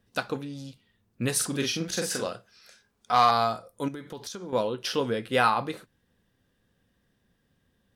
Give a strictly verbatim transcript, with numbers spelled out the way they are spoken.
takový neskutečný přesile. A on by potřeboval člověk, já bych